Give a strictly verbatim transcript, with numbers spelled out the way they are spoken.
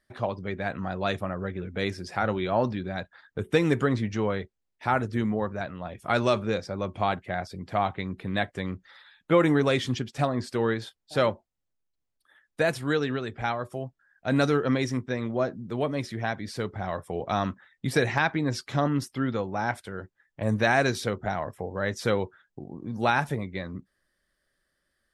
cultivate that in my life on a regular basis? How do we all do that? The thing that brings you joy, how to do more of that in life. I love this. I love podcasting, talking, connecting, building relationships, telling stories. So that's really, really powerful. Another amazing thing, what the what makes you happy is so powerful. Um, you said happiness comes through the laughter, and that is so powerful, right? So laughing again,